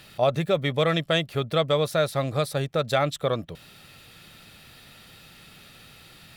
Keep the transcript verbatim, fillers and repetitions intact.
ଅଧିକ ବିବରଣୀ ପାଇଁ କ୍ଷୁଦ୍ର ବ୍ୟବସାୟ ସଂଘ ସହିତ ଯାଞ୍ଚ କରନ୍ତୁ ।